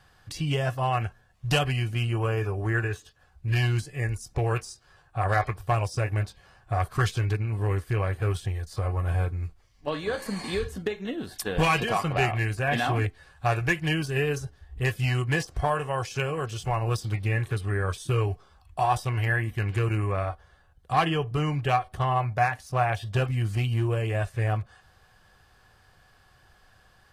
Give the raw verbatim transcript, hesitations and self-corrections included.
T F on W V U A, the weirdest news in sports. Uh, wrap up the final segment. Uh, Christian didn't really feel like hosting it, so I went ahead and. Well, you had some. You had some big news. To, well, I to do have some about, big news actually. You know? uh, the big news is if you missed part of our show or just want to listen again because we are so awesome here, you can go to uh, audioboom.com backslash WVUA FM.